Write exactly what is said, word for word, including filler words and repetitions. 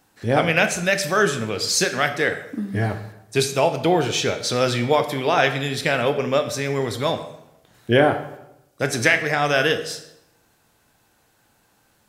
Yeah. I mean, that's the next version of us, sitting right there. Mm-hmm. Yeah. Just all the doors are shut. So as you walk through life, you need to just kind of open them up and see where it's going. Yeah. That's exactly how that is.